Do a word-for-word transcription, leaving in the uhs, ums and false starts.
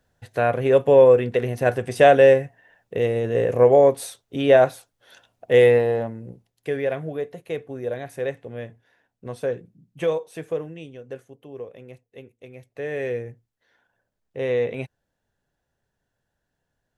Está regido por inteligencias artificiales, eh, de robots, I As, em, que hubieran juguetes que pudieran hacer esto. Me, no sé, yo si fuera un niño del futuro en, est- en, en este, eh, en